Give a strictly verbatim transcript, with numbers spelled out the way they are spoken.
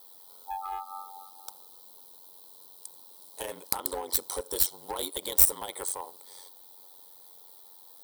And I'm going to put this right against the microphone.